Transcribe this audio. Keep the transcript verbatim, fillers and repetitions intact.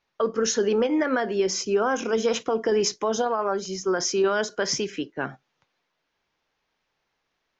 El procediment de mediació es regeix pel que disposa la legislació específica.